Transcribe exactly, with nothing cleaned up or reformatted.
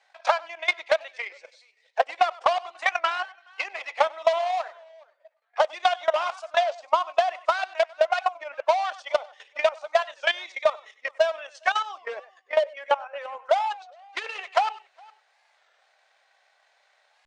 Time you need to come to Jesus. Have you got problems here tonight? You need to come to the Lord. Have you got your life's a mess? Your mom and daddy fighting, everybody gonna get a divorce. You got, you got some kind of disease. You got, you failed in school. You, you, you got you know, drugs. You need to come.